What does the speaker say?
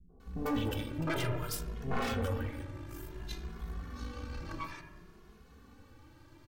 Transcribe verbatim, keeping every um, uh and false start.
Thinking it was April.